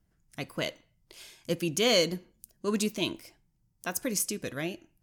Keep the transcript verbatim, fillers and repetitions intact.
I quit. If he did, what would you think? That's pretty stupid, right?